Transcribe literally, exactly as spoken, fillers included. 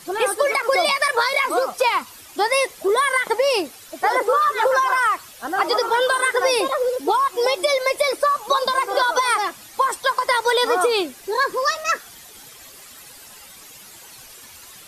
স্কুলটা খুললে এবার ভাইরাস ঢুকছে যদি খোলা রাখবি তাহলে সব খোলা রাখ আর যদি বন্ধ রাখবি ভোট মিছিল মিছিল সব বন্ধ রাখতে হবে স্পষ্ট কথা বলে দিছি তোরা সবাই না